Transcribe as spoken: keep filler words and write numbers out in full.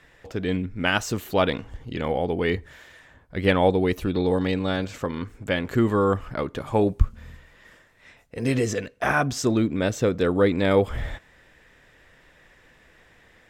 resulted in massive flooding, you know, all the way, again, all the way through the Lower Mainland from Vancouver out to Hope. And it is an absolute mess out there right now.